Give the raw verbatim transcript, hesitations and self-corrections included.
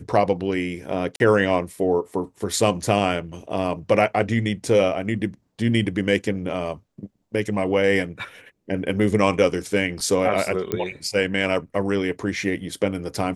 probably uh, carry on for for for some time. Um, but I, I do need to I need to do need to be making uh, making my way and and and moving on to other things. So I, I just wanted to say, man, I, I really appreciate you spending the time